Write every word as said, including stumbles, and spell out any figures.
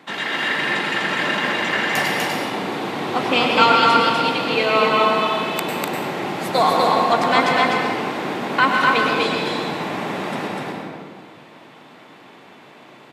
Okay, now it's video stop, automatic, half speed.